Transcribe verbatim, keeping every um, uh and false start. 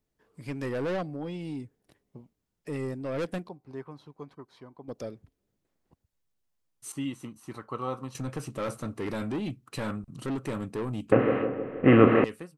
En general era muy... eh, no era tan complejo en su construcción como tal. Sí, sí, sí recuerdo haberme hecho una casita bastante grande y quedan relativamente bonitas. Y los jefes